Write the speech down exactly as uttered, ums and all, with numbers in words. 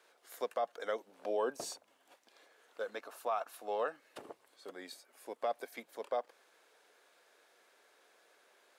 flip up and out boards that make a flat floor. So these flip up, the feet flip up.